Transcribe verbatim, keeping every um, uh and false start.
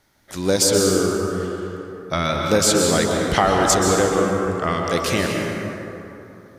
lesser, uh, lesser like pirates or whatever uh, that can't